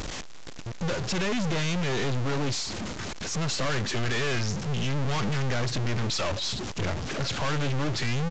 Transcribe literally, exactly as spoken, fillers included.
the, today's game is really, it's not starting to, it is, you want young guys to be themselves. Yeah. That's part of his routine.